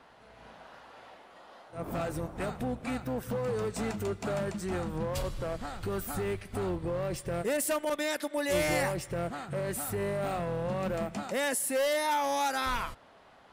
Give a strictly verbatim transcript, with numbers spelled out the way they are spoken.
Já faz um tempo que tu foi, hoje tu tá de volta, que eu sei que tu gosta. Esse é o momento, mulher! Tu gosta, essa é a hora, essa é a hora!